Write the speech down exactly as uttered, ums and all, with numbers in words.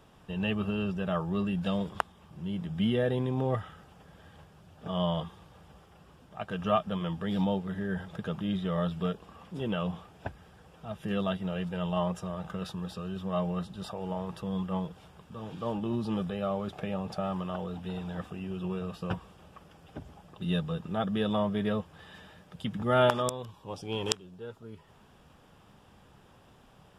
in neighborhoods that I really don't need to be at anymore, um, I could drop them and bring them over here, pick up these yards. But you know, I feel like, you know, they've been a long time customer, so just what I was, just hold on to them. Don't don't don't lose them if they always pay on time and always being there for you as well. So but yeah, but not to be a long video, but keep your grind on. Once again, it is definitely